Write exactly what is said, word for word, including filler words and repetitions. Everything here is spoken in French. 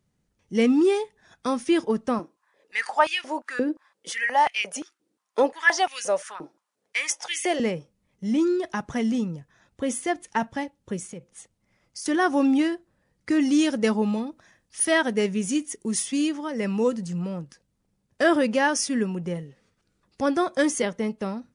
Les miens en firent autant. Mais croyez-vous que je leur ai dit? Encouragez vos enfants, instruisez-les, ligne après ligne, précepte après précepte. Cela vaut mieux que lire des romans, faire des visites ou suivre les modes du monde. Un regard sur le modèle. Pendant un certain temps,